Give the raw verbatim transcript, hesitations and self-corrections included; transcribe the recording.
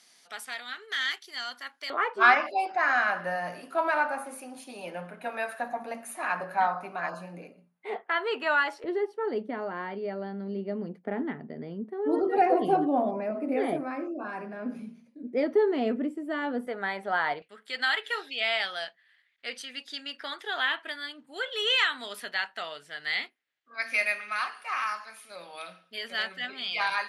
Passaram a máquina, ela tá peladinha. Ai, coitada. E como ela tá se sentindo? Porque o meu fica complexado com a autoimagem dele. Amiga, eu acho... Eu já te falei que a Lari, ela não liga muito pra nada, né? Então, tudo pra ela tá bom, né? Eu queria é. ser mais Lari na vida. Eu também, eu precisava ser mais Lari. Porque na hora que eu vi ela, eu tive que me controlar pra não engolir a moça da Tosa, né? Tava querendo matar a pessoa. Exatamente.